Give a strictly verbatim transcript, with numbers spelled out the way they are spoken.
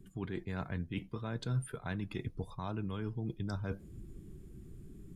wurde er ein Wegbereiter für einige epochale Neuerungen innerhalb